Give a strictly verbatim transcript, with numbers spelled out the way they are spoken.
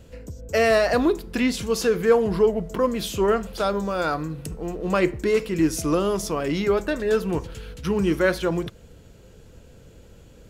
É, é muito triste você ver um jogo promissor, sabe, uma, uma I P que eles lançam aí, ou até mesmo de um universo já muito